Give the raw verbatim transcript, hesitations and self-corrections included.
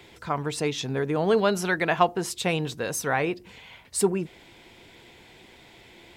conversation. They're the only ones that are going to help us change this, right? So we